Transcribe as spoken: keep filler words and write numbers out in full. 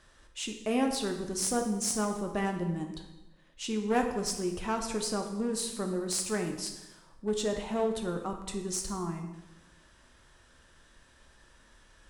She answered with a sudden self-abandonment. She recklessly cast herself loose from the restraints which had held her up to this time.